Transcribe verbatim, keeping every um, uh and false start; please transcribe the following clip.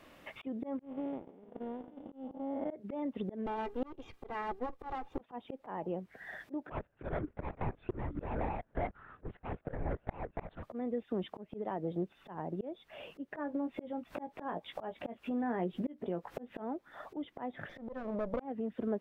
Se o desenvolvimento dentro da média esperada para a sua faixa etária. No caso as recomendações consideradas necessárias e, caso não sejam detectados quaisquer sinais de preocupação, os pais receberão uma breve informação